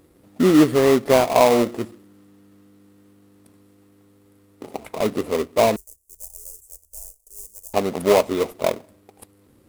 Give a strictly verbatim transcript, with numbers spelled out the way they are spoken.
Kivi seikää auki. Kaikki se oli päällä. Vähän niin kuin vuosi jostain